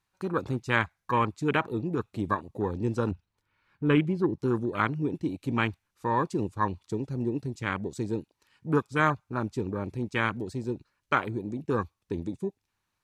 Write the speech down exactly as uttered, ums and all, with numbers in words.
kết luận thanh tra còn chưa đáp ứng được kỳ vọng của nhân dân. Lấy ví dụ từ vụ án Nguyễn Thị Kim Anh, Phó trưởng phòng chống tham nhũng thanh tra Bộ Xây dựng, được giao làm trưởng đoàn thanh tra Bộ Xây dựng tại huyện Vĩnh Tường, tỉnh Vĩnh Phúc.